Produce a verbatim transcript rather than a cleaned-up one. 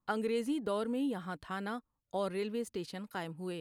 انگریزی دور میں یہاں تھانہ اور ریلوے اسٹیشن قائم ہوئے ۔